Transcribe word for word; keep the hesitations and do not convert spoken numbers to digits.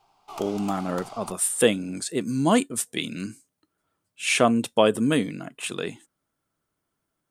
all manner of other things. It might have been Shunned by the Moon, actually.